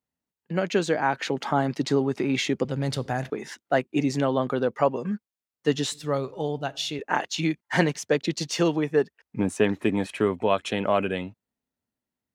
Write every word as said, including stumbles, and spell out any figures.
not just their actual time to deal with the issue, but the mental bandwidth. Like, it is no longer their problem. They just throw all that shit at you and expect you to deal with it. And the same thing is true of blockchain auditing.